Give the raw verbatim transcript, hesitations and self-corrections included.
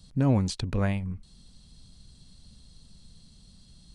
No one's to blame.